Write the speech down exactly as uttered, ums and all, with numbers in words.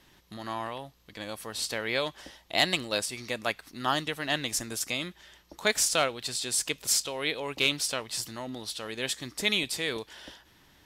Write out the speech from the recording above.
Monaro. We're gonna go for stereo. Ending list. You can get like nine different endings in this game. Quick start, which is just skip the story, or game start, which is the normal story. There's continue too.